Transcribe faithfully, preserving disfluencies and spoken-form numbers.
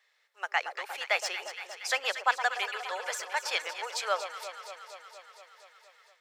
mà cả yếu tố phi tài chính. Doanh nghiệp quan tâm đến yếu tố về sự phát triển về môi trường.